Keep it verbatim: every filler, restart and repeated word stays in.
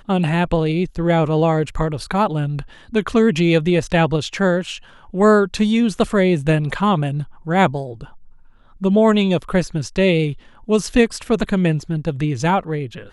Unhappily, throughout a large part of Scotland, the clergy of the established church were, to use the phrase then common, rabbled. The morning of Christmas Day was fixed for the commencement of these outrages.